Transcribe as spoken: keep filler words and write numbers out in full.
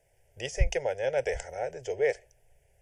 Dicen que mañana dejará de llover.